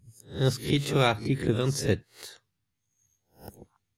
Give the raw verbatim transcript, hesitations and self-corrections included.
Inscrite sur l'article vingt-sept.